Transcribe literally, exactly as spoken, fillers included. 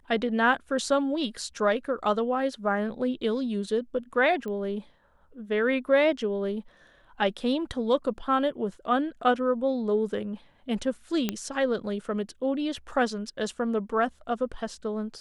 I did not for some weeks strike or otherwise violently ill-use it, but gradually, very gradually, I came to look upon it with unutterable loathing, and to flee silently from its odious presence as from the breath of a pestilence.